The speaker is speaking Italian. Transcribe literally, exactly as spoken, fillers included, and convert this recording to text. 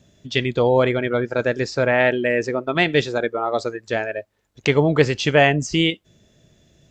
i genitori, con i propri fratelli e sorelle. Secondo me invece sarebbe una cosa del genere. Perché comunque se ci pensi,